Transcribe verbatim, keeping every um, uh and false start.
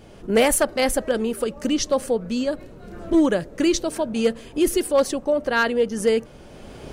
Nessa peça, para mim, foi cristofobia pura, cristofobia. E se fosse o contrário, eu ia dizer